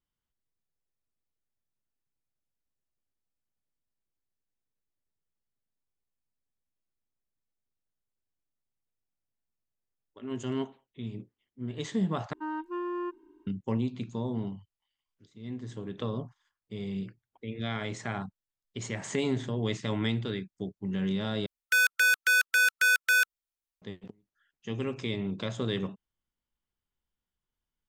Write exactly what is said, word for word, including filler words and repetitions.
Bueno, yo no, eh, me- eso es bastante político, un presidente sobre todo, eh, tenga esa, ese ascenso o ese aumento de popularidad. Y yo creo que en el caso de los